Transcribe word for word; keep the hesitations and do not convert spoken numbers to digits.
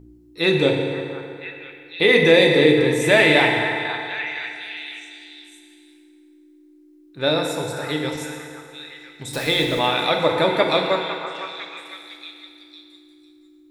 ايه ده؟ ايه ده ايه ده ايه ده ازاي يعني؟ لا يا اسطى، مستحيل يا اسطى. مستحيل، ده مع اكبر كوكب اكبر.